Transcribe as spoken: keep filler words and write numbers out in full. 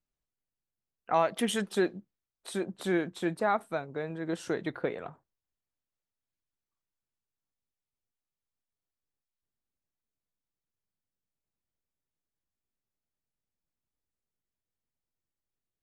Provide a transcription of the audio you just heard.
哦，就是只只只只加粉跟这个水就可以了。